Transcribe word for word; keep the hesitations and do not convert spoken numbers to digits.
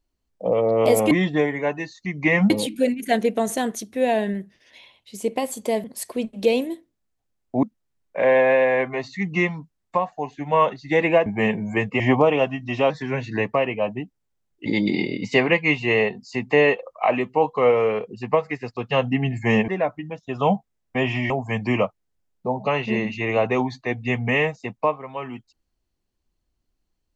Est-ce Euh, que oui, j'ai regardé Squid Game. tu connais, ça me fait penser un petit peu à, euh, je sais pas si tu as Squid Game. Oui. Euh, mais Squid Game, pas forcément. J'ai regardé vingt, vingt et un. Je vais regarder déjà la saison, je ne l'ai pas regardé. Et c'est vrai que j'ai, c'était à l'époque, euh, je pense que c'est sorti en deux mille vingt. C'était la première saison, mais j'ai eu vingt-deux là. Donc quand j'ai Mhm. j'ai regardé où c'était bien, mais c'est pas vraiment le